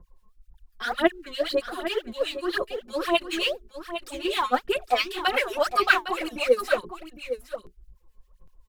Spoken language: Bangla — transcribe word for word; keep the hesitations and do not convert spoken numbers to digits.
আমার প্রিয় লেখকের বইগুলো উপহার দিয়ে তুমি আমাকে একেবারে হতবাক করে দিয়েছো।